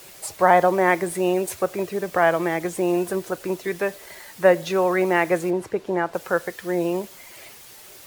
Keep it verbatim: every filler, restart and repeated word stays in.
It's bridal magazines, flipping through the bridal magazines and flipping through the, the jewelry magazines, picking out the perfect ring.